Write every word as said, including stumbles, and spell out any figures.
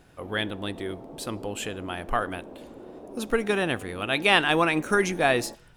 randomly do some bullshit in my apartment. It was a pretty good interview. And again, I want to encourage you guys,